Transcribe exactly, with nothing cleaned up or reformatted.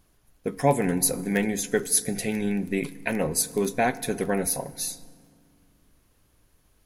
The provenance of the manuscripts containing the Annals goes back to the Renaissance.